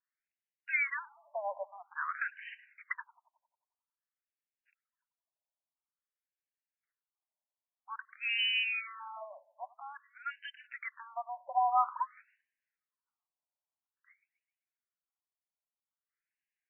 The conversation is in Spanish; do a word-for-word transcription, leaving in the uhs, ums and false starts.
trabajo.